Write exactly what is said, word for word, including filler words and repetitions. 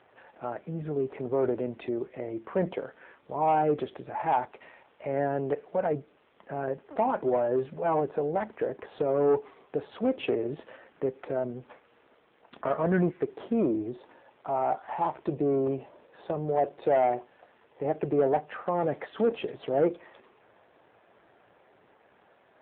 uh, easily converted into a printer. Why? Just as a hack. And what I uh, thought was, well, it's electric, so the switches that um, are underneath the keys uh, have to be somewhat, uh, they have to be electronic switches, right?